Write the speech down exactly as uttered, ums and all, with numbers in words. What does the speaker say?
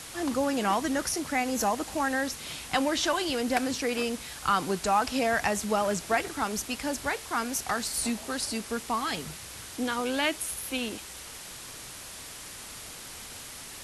I'm going in all the nooks and crannies, all the corners, and we're showing you and demonstrating um, with dog hair as well as breadcrumbs, because breadcrumbs are super, super fine. Now let's see.